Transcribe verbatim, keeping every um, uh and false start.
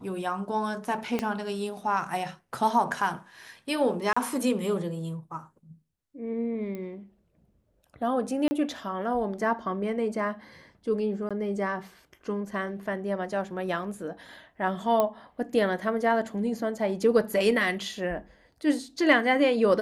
有阳光，再配上这个樱花，哎呀，可好看了。因为我们家附近没有这个樱花。嗯，然后我今天去尝了我们家旁边那家，就跟你说那家中餐饭店嘛，叫什么杨子。然后我点了他们家的重庆酸菜鱼，结果贼难吃。就是这两家店有的